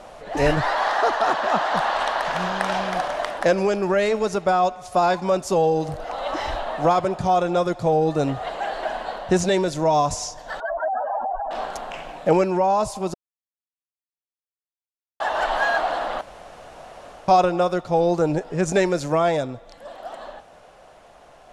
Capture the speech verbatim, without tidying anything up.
And, and when Ray was about five months old, Robin caught another cold, and his name is Ross. And when Ross was caught another cold, and his name is Ryan.